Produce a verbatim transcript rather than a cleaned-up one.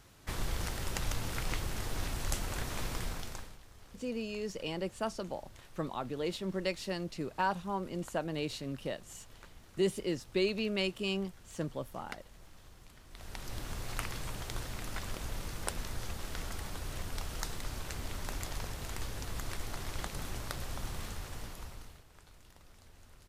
Easy to use and accessible, from ovulation prediction to at-home insemination kits. This is baby making simplified.